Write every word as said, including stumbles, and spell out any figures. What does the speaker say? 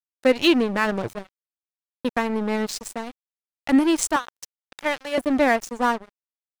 "Good evening, mademoiselle," he finally managed to say, and then he stopped, apparently as embarrassed as I was.